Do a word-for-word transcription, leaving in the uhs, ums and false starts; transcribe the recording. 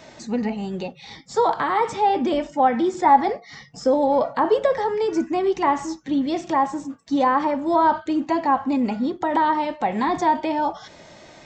रहेंगे। सो so, आज है डे फोर्टी सेवन। सो अभी तक हमने जितने भी क्लासेस प्रीवियस क्लासेस किया है वो अभी तक आपने नहीं पढ़ा है, पढ़ना चाहते हो